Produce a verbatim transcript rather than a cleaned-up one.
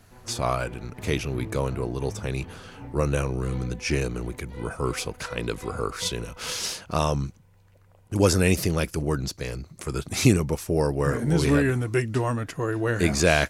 Side, and occasionally we'd go into a little tiny rundown room in the gym and we could rehearse, or kind of rehearse, you know. Um, it wasn't anything like the Warden's Band for the, you know, before where. Right, and this is where had, you're in the big dormitory warehouse. Exactly.